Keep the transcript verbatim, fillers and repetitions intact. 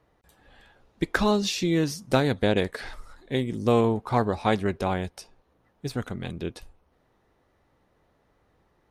Because she is diabetic, a low carbohydrate diet is recommended.